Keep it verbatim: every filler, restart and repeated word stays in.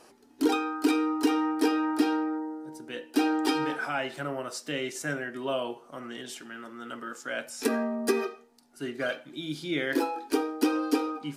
That's a bit, a bit high. You kind of want to stay centered low on the instrument, on the number of frets. So you've got an E here, E